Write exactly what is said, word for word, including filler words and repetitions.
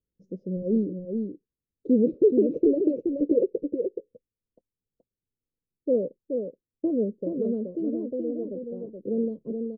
してしまい、まあいい気分気分くなるくなるそうそう多分そうまあまあ普通にご飯食べてなかったとかいろんないろんな